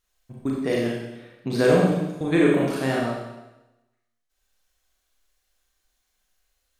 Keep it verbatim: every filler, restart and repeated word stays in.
Écoute-t-elle, nous allons vous prouver le contraire.